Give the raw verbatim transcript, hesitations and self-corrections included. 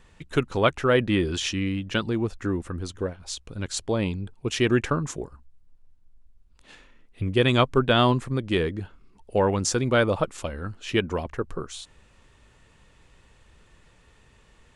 She could collect her ideas. She gently withdrew from his grasp and explained what she had returned for. In getting up or down from the gig, or when sitting by the hut fire, she had dropped her purse.